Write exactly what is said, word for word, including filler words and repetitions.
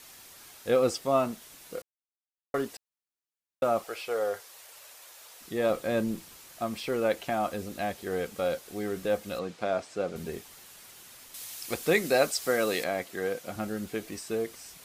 It was fun. Pretty tough for sure. Yeah, and I'm sure that count isn't accurate, but we were definitely past seventy. I think that's fairly accurate, one hundred fifty-six.